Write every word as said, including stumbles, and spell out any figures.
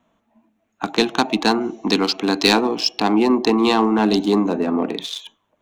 Aquel capitán de los plateados también tenía una leyenda de amores.